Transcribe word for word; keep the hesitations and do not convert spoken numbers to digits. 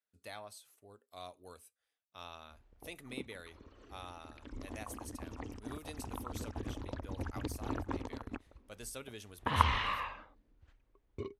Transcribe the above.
Dallas Fort uh, Worth. Uh, think Mayberry, uh, and that's this town. We moved into the first subdivision being built outside of Mayberry, but this subdivision was built